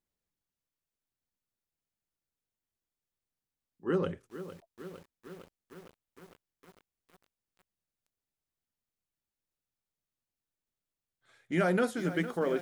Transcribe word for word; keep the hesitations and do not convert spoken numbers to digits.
Really, really, really, really, really, really. You know, I noticed there's a big correlation